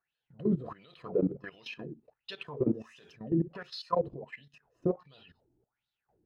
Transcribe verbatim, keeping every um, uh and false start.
douze rue Notre-Dame des Rochons, quatre-vingt-dix-sept mille quatre cent trente-huit Sainte-Marie.